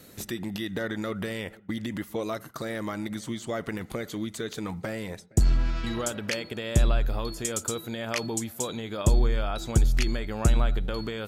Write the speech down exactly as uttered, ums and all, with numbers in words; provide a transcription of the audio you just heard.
Stick and get dirty, no damn. We deep before like a clan. My niggas, we swiping and punching, we touching them bands. You ride the back of the ad like a hotel, cuffing that hoe, but we fuck nigga, oh well. I swing the stick, make it rain like a doorbell.